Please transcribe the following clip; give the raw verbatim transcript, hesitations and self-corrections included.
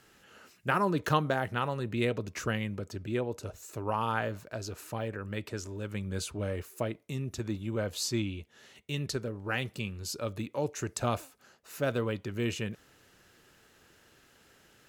not only come back, not only be able to train, but to be able to thrive as a fighter, make his living this way, fight into the U F C, into the rankings of the ultra tough featherweight division.